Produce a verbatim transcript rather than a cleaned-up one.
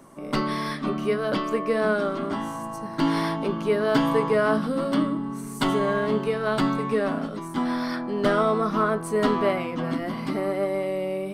Give up the ghost, and give up the ghost, and give up the ghost. No more haunting, baby.